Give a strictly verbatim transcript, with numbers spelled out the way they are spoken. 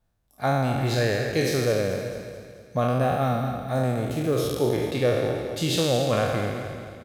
आंनि भिसाया केन्सेल जादों मानोना आं आंनि नैथि द'ज कभिड टिकाखौ थि समाव मोनाखैमोन।